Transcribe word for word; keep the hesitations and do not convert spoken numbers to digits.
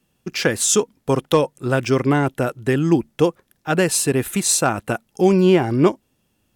Il successo portò la giornata del lutto ad essere fissata ogni anno